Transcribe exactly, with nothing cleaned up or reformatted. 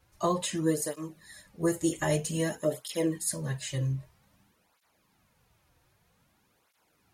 altruism with the idea of kin selection.